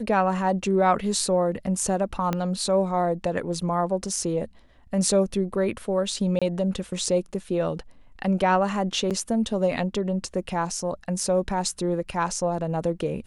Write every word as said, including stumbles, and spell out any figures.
Galahad drew out his sword and set upon them so hard that it was marvel to see it, and so through great force he made them to forsake the field. And Galahad chased them till they entered into the castle, and so passed through the castle at another gate.